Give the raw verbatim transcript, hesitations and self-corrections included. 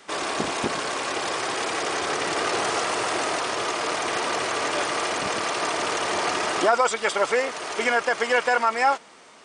Για δώσε και στροφή, πήγαινε, πήγαινε τέρμα μία.